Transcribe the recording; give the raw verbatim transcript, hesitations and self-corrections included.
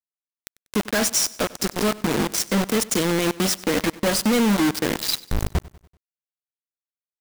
The process of development and testing may be spread across many users.